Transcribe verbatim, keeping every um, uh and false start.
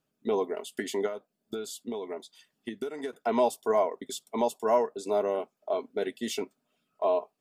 milligrams, patient got this milligrams. He didn't get mLs per hour because mLs per hour is not a, a medication uh,